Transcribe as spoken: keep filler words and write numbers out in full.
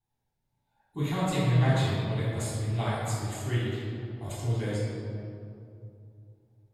We can't even imagine what it must have been like to be freed after all those